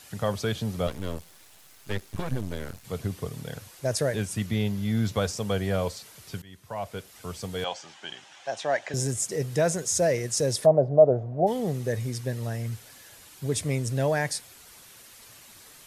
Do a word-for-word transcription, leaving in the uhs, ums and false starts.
conversations about, you know, they put him there, but who put him there? That's right. Is he being used by somebody else to be profit for somebody else's bidding? That's right, because it's it doesn't say. It says from his mother's womb that he's been lame, which means no acts.